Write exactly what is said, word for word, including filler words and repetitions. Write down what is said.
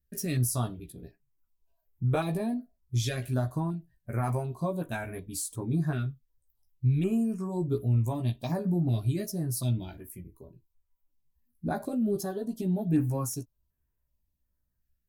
انسان میدونه. بعدن ژاک لاکان روانکاو قرن بیستمی هم میل رو به عنوان قلب و ماهیت انسان معرفی میکنه. لاکان معتقده که ما به واسطه